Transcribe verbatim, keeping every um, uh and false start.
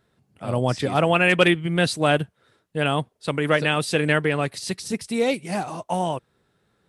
I don't oh, want you. I don't want anybody to be misled. You know, somebody right so, now is sitting there being like six sixty-eight. Yeah. Oh,